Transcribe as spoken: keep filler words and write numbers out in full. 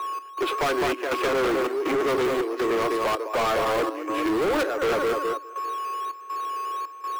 Just find the recap center, even though they were on spot five, two, or whatever.